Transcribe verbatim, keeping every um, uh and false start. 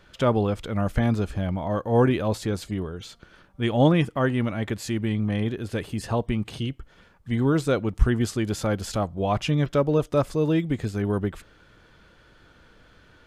Doublelift and are fans of him are already L C S viewers. The only argument I could see being made is that he's helping keep viewers that would previously decide to stop watching if Doublelift left the league because they were a big